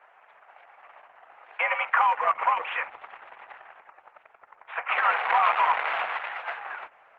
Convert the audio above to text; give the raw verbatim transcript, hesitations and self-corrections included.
Enemy Cobra approaching. Securing Bravo.